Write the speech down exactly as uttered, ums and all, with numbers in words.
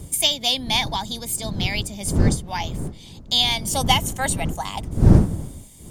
say they met while he was still married to his first wife. And so that's first red flag.